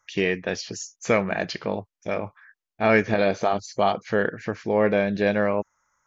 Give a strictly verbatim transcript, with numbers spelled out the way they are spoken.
kid that's just so magical. So I always had a soft spot for for Florida in general.